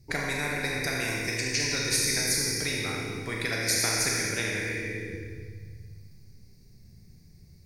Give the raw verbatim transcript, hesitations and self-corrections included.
camminare lentamente, giungendo a destinazione prima, poiché la distanza è più breve.